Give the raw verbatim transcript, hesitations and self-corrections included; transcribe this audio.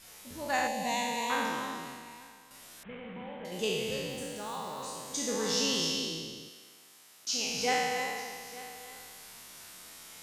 pulled out of the bag and gave billions of dollars to the regime. Chant death.